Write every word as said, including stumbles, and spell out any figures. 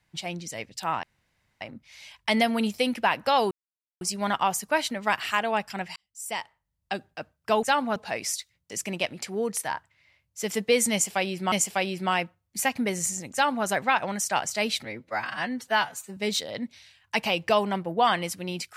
changes over time. And then when you think about goals, you want to ask the question of, right, how do I kind of set a, a goal example post that's going to get me towards that? So if the business, if I use my, if I use my second business as an example, I was like, right, I want to start a stationery brand. That's the vision. Okay, goal number one is we need to